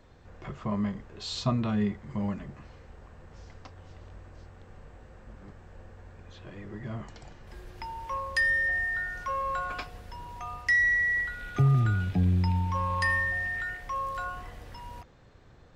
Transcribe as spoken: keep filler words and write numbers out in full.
performing Sunday Morning. So here we go.